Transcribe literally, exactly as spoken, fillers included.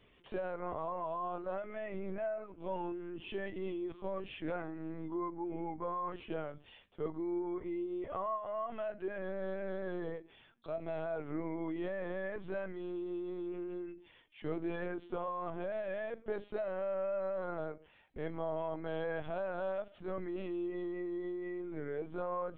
در عالم این غنچه ای خوش رنگ و بو باشد تو گویی آمده قمر روی زمین شده صاحب پسر امام هفتمین رضا